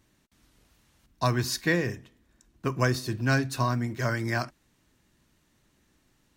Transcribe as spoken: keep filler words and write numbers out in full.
I was scared, but wasted no time in going out